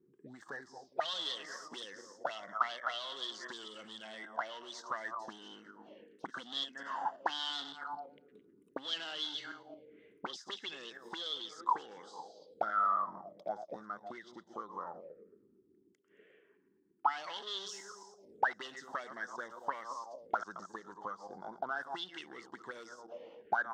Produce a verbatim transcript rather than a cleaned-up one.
we face? Oh yes, yes. Um, I, I always do. I mean, I, I always try to, to commit. Um, when I was taking a theories course um, in my PhD program, I always identified myself first as a disabled person, and, and I think it was because I